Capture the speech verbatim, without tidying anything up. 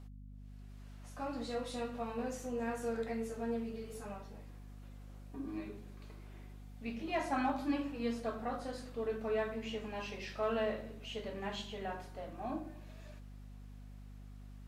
Skąd wziął się pomysł na zorganizowanie Wigilii Samotnych? Wigilia Samotnych jest to proces, który pojawił się w naszej szkole siedemnaście lat temu.